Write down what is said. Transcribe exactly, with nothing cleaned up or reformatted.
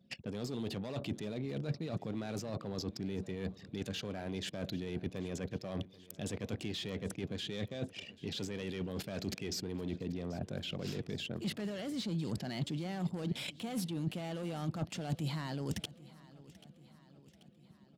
Tehát én azt gondolom, hogy ha valaki tényleg érdekli, akkor már az alkalmazotti léte, léte során is fel tudja építeni ezeket a, ezeket a készségeket, képességeket, és azért egyre jobban fel tud készülni mondjuk egy ilyen váltásra vagy lépésre. És például ez is egy jó tanács, ugye, hogy kezdjünk el olyan kapcsolati hálót